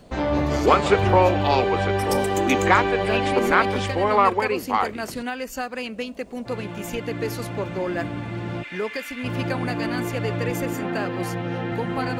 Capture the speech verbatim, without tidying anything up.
Once a troll, always a troll. We've got to teach them not to spoil our wedding party. Internacionales abre en veinte punto veintisiete pesos por dólar, lo que significa una ganancia de trece centavos comparado